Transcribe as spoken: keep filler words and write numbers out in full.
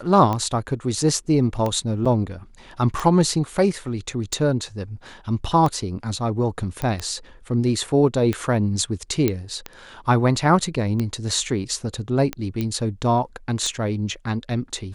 At last I could resist the impulse no longer, and promising faithfully to return to them, and parting, as I will confess, from these four-day friends with tears, I went out again into the streets that had lately been so dark and strange and empty.